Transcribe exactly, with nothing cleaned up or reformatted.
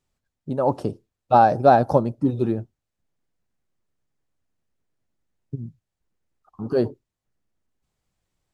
Yine okey. Gayet gayet komik, güldürüyor. Hı. Okey.